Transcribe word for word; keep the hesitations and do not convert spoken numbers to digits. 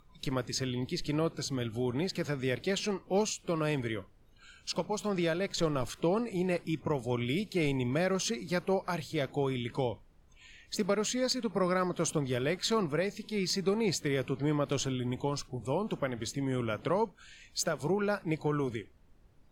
κύμα της ελληνικής κοινότητας της Μελβούρνης και θα διαρκέσουν ως τον Νοέμβριο. Σκοπός των διαλέξεων αυτών είναι η προβολή και η ενημέρωση για το αρχαιακό υλικό. Στην παρουσίαση του προγράμματος των διαλέξεων βρέθηκε η συντονίστρια του Τμήματος Ελληνικών Σπουδών του Πανεπιστημίου Λατρόμπ, Σταυρούλα Νικολούδη.